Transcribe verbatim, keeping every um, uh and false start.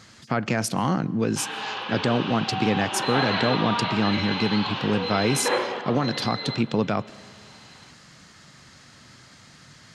podcast on was, I don't want to be an expert. I don't want to be on here giving people advice. I want to talk to people about